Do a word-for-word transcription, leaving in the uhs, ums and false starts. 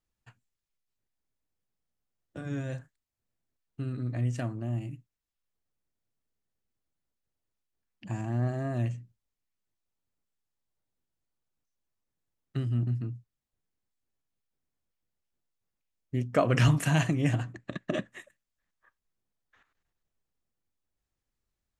เอออืมอืมอันนี้จำได้อ่าอืมอืมอืมมีเกาะบนท้องฟ้าอย่างเงี้ยเหรอ